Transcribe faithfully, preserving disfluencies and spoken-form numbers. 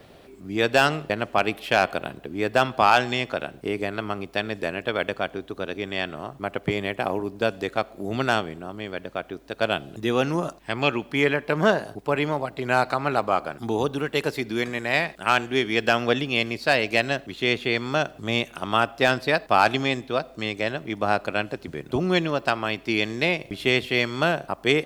වියදම් ගැන පරීක්ෂා කරන්න. වියදම් පාලනය කරන්න. ඒ ගැන මම හිතන්නේ දැනට වැඩ කටයුතු කරගෙන යනවා. මට පේනට අවුරුද්දක් දෙකක් ඌමනා වෙනවා මේ වැඩ කටයුත්ත කරන්න. දෙවනුව හැම රුපියලටම උපරිම වටිනාකම ලබා ගන්න. බොහෝ දුරට ඒක සිදු වෙන්නේ නැහැ ආණ්ඩුවේ වියදම් වලින්. ඒ නිසා ඒ ගැන විශේෂයෙන්ම මේ අමාත්‍යාංශයත් පාර්ලිමේන්තුවත් මේ ගැන විභාග කරන්න තිබෙනවා. තුන්වෙනිව තමයි තියෙන්නේ විශේෂයෙන්ම අපේ